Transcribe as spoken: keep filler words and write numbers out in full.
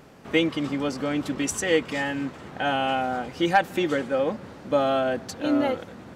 thinking he was going to be sick, and uh, he had fever though, but uh,